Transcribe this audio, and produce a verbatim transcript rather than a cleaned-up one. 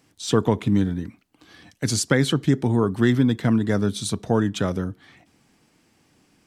Circle Community. It's a space for people who are grieving to come together to support each other